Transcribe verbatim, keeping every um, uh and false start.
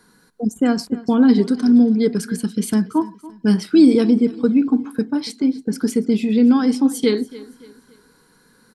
Pensé à ce point-là, j'ai totalement oublié parce que ça fait cinq ans. Bah oui, il y avait des produits qu'on pouvait pas acheter parce que c'était jugé non essentiel.